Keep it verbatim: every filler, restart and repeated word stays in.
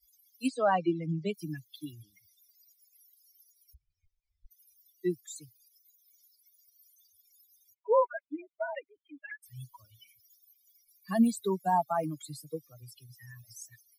Isoäidilleni vetimä kiille. Yksi. Kuukas niin parkitkin päänsä hikoilee. Hän istuu pääpainuksessa tuplaviskin ääressä.